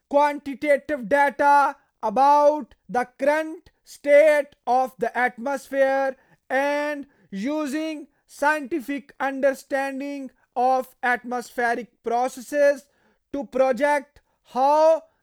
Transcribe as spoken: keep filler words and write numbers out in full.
quantitative data about the current state of the atmosphere and using scientific understanding of atmospheric processes to project how